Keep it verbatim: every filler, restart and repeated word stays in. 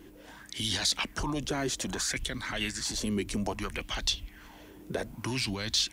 He has apologized to the second highest decision-making body of the party that those words